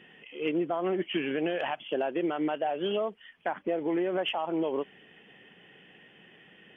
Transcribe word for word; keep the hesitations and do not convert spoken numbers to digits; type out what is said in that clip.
Nidanın üç üzvünü həbs elədi. Məmməd Əzizov, Bəxtiyar Quliyev və Şahin Novruz.